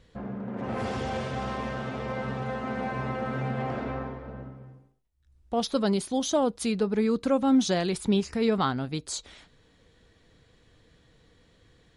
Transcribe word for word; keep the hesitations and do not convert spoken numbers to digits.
Poštovani slušaoci, dobro jutro vam želi Smiljka Jovanović.